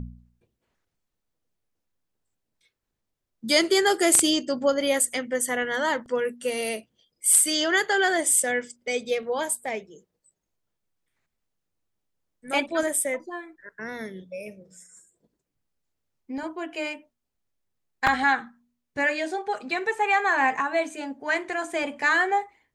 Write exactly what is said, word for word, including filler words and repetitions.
Yo entiendo que sí, tú podrías empezar a nadar, porque si una tabla de surf te llevó hasta allí, no puede Entonces, ser tan lejos. no porque, ajá, pero yo, supo- yo empezaría a nadar a ver si encuentro cercana